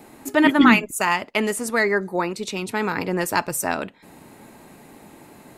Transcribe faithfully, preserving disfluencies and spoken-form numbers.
been of the mindset, and this is where you're going to change my mind in this episode.